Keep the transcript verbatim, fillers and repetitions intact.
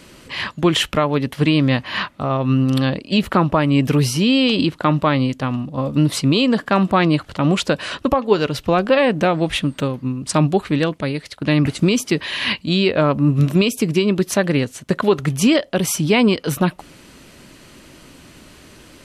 больше проводит время и в компании друзей, и в компании, там, ну, в семейных компаниях, потому что, ну, погода располагает, да, в общем-то, сам Бог велел поехать куда-нибудь вместе и вместе где-нибудь согреться. Так вот, где россияне знакомы?